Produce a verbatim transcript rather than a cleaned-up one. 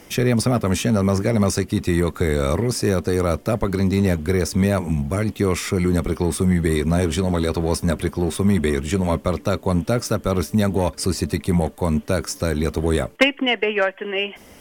Šeriems metams šiandien mes galime sakyti, jog Rusija tai yra ta pagrindinė grėsmė Baltijos šalių nepriklausomybei, na ir žinoma Lietuvos nepriklausomybei ir žinoma per tą kontekstą, per sniego susitikimo kontekstą Lietuvoje. Taip, nebejotinai.